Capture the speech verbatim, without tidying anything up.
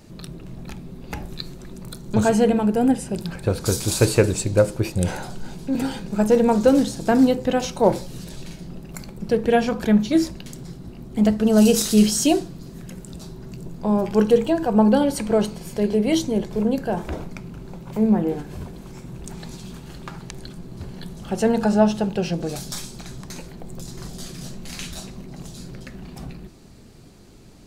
Мы хотели Макдональдс сегодня. Хотел сказать, у соседа всегда вкуснее. Мы хотели Макдональдс, а там нет пирожков. Тут пирожок крем-чиз. Я так поняла, есть кей эф си, Бургер Кинг, а в Макдональдсе просто стояли вишня или клубника и малина. Хотя мне казалось, что там тоже были.